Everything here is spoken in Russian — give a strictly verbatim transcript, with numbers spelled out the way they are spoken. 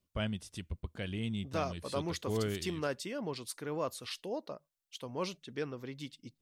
памяти типа поколений. Да, там, и потому что в, в темноте может скрываться что-то, что может тебе навредить. И